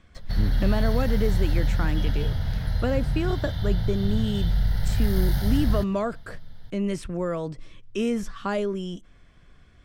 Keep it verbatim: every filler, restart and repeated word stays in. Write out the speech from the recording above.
no matter what it is that you're trying to do. But I feel that like the need to leave a mark in this world is highly